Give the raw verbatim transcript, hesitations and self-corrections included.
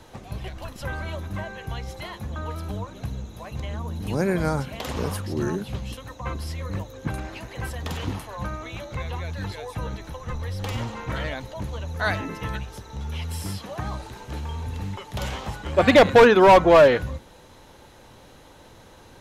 It puts a real pep in my step. What's more, right now, if you want to that's weird. From Sugar Bomb cereal, you can send them in for a real Doctor Zorro Dakota wristband and a booklet of fun activities. It's swell. I think I pointed the wrong way.